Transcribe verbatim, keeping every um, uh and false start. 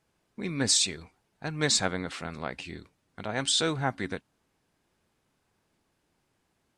We miss you, and miss having a friend like you, and I am so happy that